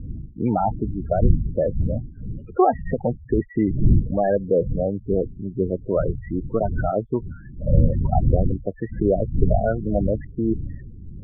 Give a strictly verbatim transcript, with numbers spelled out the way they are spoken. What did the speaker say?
em massa de várias espécies, né? O que eu acho que acontecesse uma era dessa, né, nos dias atuais? Se por acaso é, a Terra está se esfriar, no momento que